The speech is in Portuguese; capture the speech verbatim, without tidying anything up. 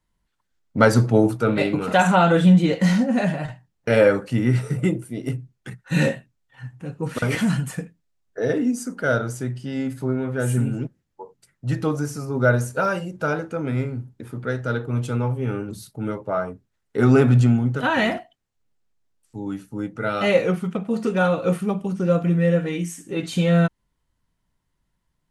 Mas o povo É, também, o que tá mano. raro hoje em dia. É, o que, enfim. Tá Mas complicado. é isso, cara. Eu sei que foi uma viagem Sim. muito boa. De todos esses lugares. Ah, e Itália também. Eu fui pra Itália quando eu tinha nove anos, com meu pai. Eu lembro de muita Ah, coisa. é? Fui, fui pra. É, eu fui pra Portugal. Eu fui pra Portugal a primeira vez. Eu tinha